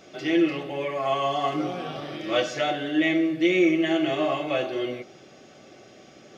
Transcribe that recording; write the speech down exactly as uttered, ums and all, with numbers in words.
القرآن وسلم ديننا ودنيانا